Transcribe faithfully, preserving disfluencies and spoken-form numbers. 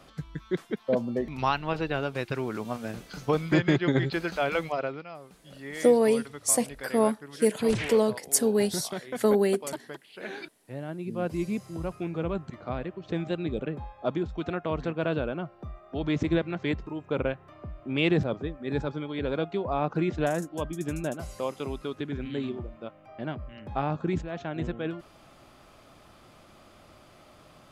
मानवा से ज्यादा बेहतर बोलूंगा मैं। बंदे ने जो पीछे से डायलॉग मारा था ना, ये ddwy, secco, i'r rhoedlog, tywyll, fywyd। हैरानी की बात ये कि पूरा फोन करा बस दिखा रहे, कुछ सेंसर नहीं कर रहे। अभी उसको इतना टॉर्चर करा जा रहा है ना, वो बेसिकली अपना फेथ प्रूव कर रहा है। मेरे हिसाब से मेरे हिसाब से मेरे को ये लग रहा है कि वो आखिरी स्लैश वो अभी भी जिंदा है ना, टॉर्चर होते होते भी जिंदा ही है वो बंदा, है ना। आखिरी स्लैश आने से पहले